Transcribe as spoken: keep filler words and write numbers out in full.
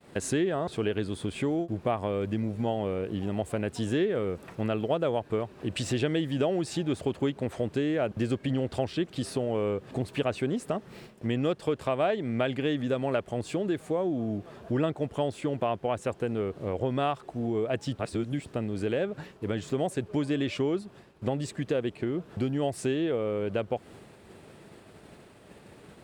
Assez, hein, sur les réseaux sociaux ou par euh, des mouvements euh, évidemment fanatisés, euh, on a le droit d'avoir peur. Et puis c'est jamais évident aussi de se retrouver confronté à des opinions tranchées qui sont euh, conspirationnistes. Hein. Mais notre travail, malgré évidemment l'appréhension des fois ou, ou l'incompréhension par rapport à certaines euh, remarques ou euh, attitudes de certains de nos élèves, et bien justement c'est de poser les choses, d'en discuter avec eux, de nuancer, euh, d'apporter